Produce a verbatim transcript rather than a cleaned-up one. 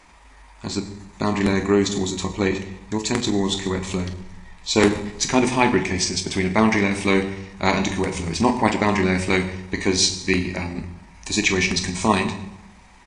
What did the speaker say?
As the boundary layer grows towards the top plate, you'll tend towards co-ed flow. So it's a kind of hybrid case this between a boundary layer flow uh, and a co-ed flow. It's not quite a boundary layer flow because the, um, the situation is confined,